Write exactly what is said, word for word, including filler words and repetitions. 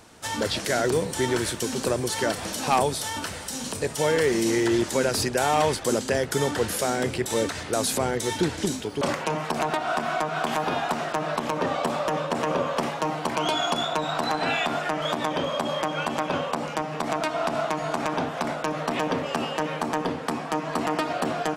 Da Chicago, quindi ho vissuto tutta la musica house e poi, poi la acid house, poi la techno, poi il funky, poi l'house funk, tutto, tutto, tutto.